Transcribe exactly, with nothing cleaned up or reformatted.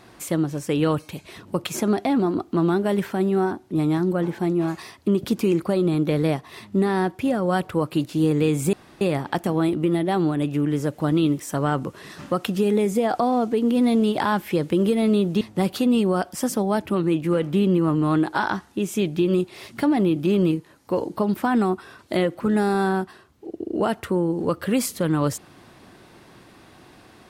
Sema sasa yote wakisema eh mama, mamangu alifanywa, nyanyangu alifanywa, ni kitu ilikuwa inaendelea. Na pia watu wakijielezea, hata binadamu wanajiuliza kwa nini, sababu wakijielezea oh pengine ni afya, pengine ni dini. Lakini wa, sasa watu wamejua dini, wameona ah hii si dini. Kama ni dini, kwa, kwa mfano eh, kuna watu wa Kristo na